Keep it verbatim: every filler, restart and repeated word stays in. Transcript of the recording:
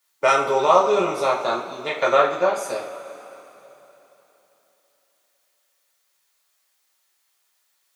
Ben dolu alıyorum zaten. Ne kadar giderse.